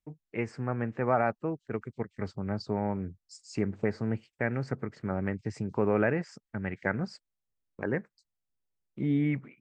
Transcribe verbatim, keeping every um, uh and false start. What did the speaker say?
Es sumamente barato, creo que por persona son cien pesos mexicanos, aproximadamente cinco dólares americanos, ¿vale? Y